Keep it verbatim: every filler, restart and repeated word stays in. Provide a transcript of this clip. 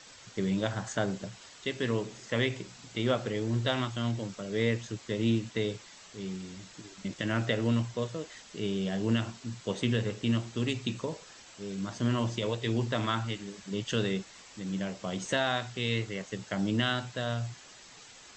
te vengas a Salta. Che, pero sabes que te iba a preguntar más o menos como para ver, sugerirte, eh, mencionarte algunas cosas, eh, algunos posibles destinos turísticos, eh, más o menos si a vos te gusta más el, el hecho de, de mirar paisajes, de hacer caminatas.